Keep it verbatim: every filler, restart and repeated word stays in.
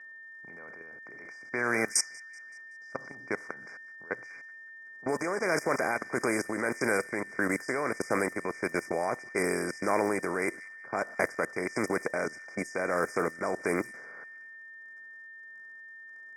you know, to, to experience something different, Rich? Well, the only thing I just wanted to add quickly is we mentioned it I think three weeks ago, and it's just something people should just watch, is not only the rate cut expectations, which, as Keith said, are sort of melting